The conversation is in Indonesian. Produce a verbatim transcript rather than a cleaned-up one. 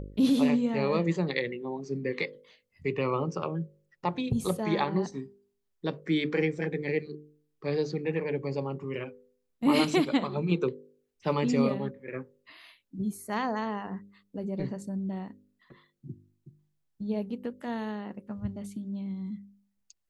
Orang Iya, Jawa bisa nggak ya nih ngomong Sunda kayak beda banget soalnya. Tapi bisa. lebih anu sih, lebih prefer dengerin bahasa Sunda daripada bahasa Madura. Malah sih nggak paham itu sama Jawa Iya, Madura. bisa lah belajar bahasa Sunda. Iya gitu Kak, rekomendasinya.